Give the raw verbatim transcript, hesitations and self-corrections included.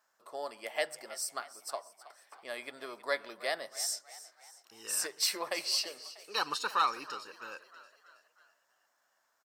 the corner, your head's going to smack the top. You know, you're going to do a Greg Louganis yeah. situation. Yeah, Mustafa Ali does it, but